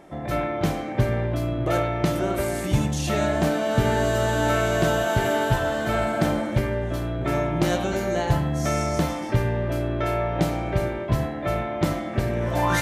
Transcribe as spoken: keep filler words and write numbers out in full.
But the future will never last.